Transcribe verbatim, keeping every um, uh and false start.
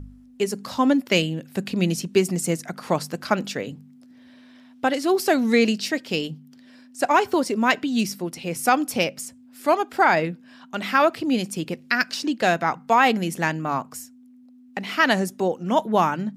is a common theme for community businesses across the country. But it's also really tricky. So I thought it might be useful to hear some tips from a pro on how a community can actually go about buying these landmarks. And Hannah has bought not one,